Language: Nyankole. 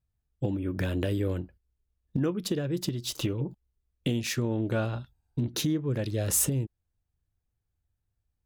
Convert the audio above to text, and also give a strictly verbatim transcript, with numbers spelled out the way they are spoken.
omu Uganda yoona. N'obukirabe kiri kityo enshonga nk'ibura rya sente